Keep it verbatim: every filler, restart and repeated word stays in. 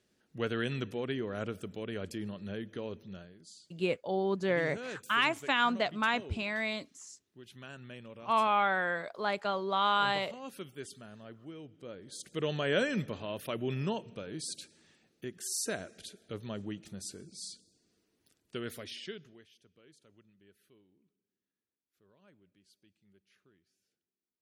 Whether in the body or out of the body, I do not know. God knows. Get older. I found that, that my told, parents which man may not utter. Are like a lot. On behalf of this man, I will boast, but on my own behalf, I will not boast, except of my weaknesses. Though if I should wish to boast, I wouldn't be a fool, for I would be speaking the truth